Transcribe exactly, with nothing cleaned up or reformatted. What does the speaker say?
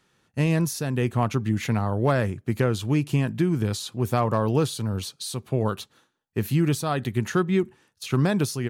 and send a contribution our way, because we can't do this without our listeners' support. If you decide to contribute, it's tremendously